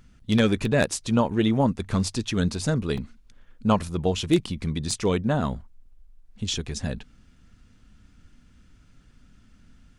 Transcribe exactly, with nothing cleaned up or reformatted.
You know, the cadets do not really want the Constituent Assembly. Not if the Bolsheviki can be destroyed now. He shook his head.